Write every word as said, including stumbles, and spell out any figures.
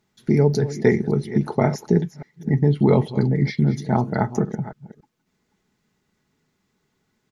Field's estate was bequeathed in his will to the nation of South Africa.